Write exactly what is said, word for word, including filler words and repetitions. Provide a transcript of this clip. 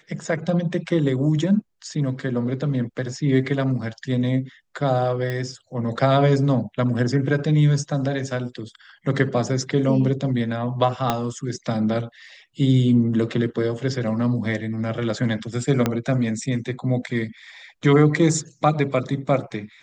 exactamente que le huyan, sino que el hombre también percibe que la mujer tiene cada vez, o no cada vez, no, la mujer siempre ha tenido estándares altos. Lo que pasa es que el hombre Sí, también ha bajado su estándar y lo que le puede ofrecer a una mujer en una relación. Entonces el hombre también siente como que, yo veo que es pa- de parte y parte.